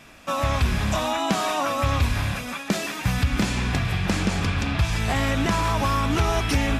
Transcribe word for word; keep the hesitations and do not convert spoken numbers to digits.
And now I'm looking